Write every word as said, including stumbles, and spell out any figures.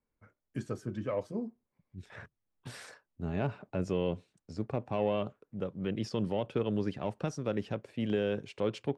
Ist das für dich auch so? Naja, also Superpower, da, wenn ich so ein Wort höre, muss ich aufpassen, weil ich habe viele Stolzstrukturen